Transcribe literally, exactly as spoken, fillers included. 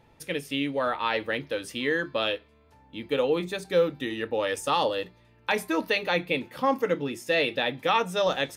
just going to see where I rank those here, but you could always just go do your boy a solid. I still think I can comfortably say that Godzilla X